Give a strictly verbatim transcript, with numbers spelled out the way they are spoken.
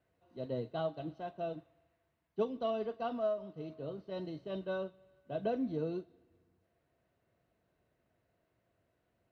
và đề cao cảnh giác hơn. Chúng tôi rất cảm ơn thị trưởng Sandy Sanders đã đến dự